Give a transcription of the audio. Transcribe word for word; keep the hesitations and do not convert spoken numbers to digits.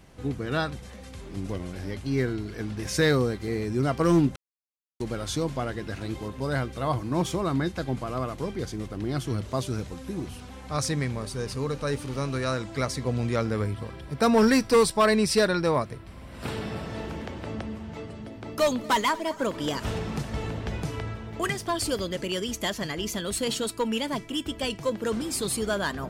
recuperar. Y bueno, desde aquí el, el deseo de que de una pronta recuperación para que te reincorpores al trabajo, no solamente con palabra propia, sino también a sus espacios deportivos. Así mismo, de seguro está disfrutando ya del Clásico Mundial de Béisbol. Estamos listos para iniciar el debate. Con palabra propia. Un espacio donde periodistas analizan los hechos con mirada crítica y compromiso ciudadano.